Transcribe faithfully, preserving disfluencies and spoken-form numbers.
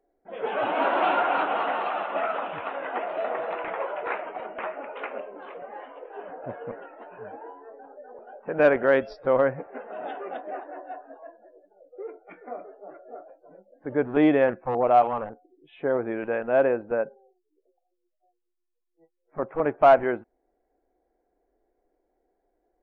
Isn't that a great story? It's a good lead-in for what I want to share with you today, and that is that for twenty-five years